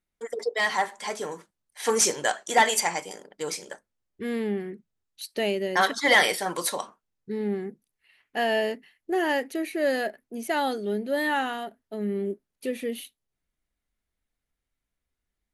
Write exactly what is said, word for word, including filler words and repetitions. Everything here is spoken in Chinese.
在这边还还挺风行的，意大利菜还挺流行的。嗯，对对，然后质量也算不错。嗯，呃，那就是你像伦敦啊，嗯，就是